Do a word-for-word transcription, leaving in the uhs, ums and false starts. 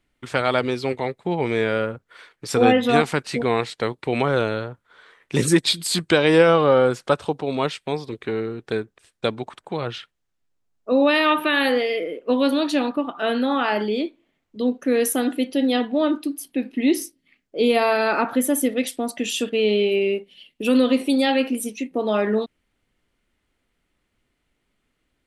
le faire à la maison qu'en cours, mais, euh, mais ça doit être Ouais, bien genre, fatigant, hein. Je t'avoue, que pour moi, euh, les études supérieures, euh, c'est pas trop pour moi, je pense, donc euh, t'as, t'as beaucoup de courage. ouais, enfin, euh, heureusement que j'ai encore un an à aller. Donc, euh, ça me fait tenir bon un tout petit peu plus. Et euh, après ça, c'est vrai que je pense que je serais... j'en aurais fini avec les études pendant un long